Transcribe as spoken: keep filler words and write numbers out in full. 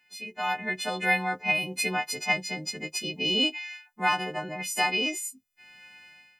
She thought her children were paying too much attention to the T V rather than their studies.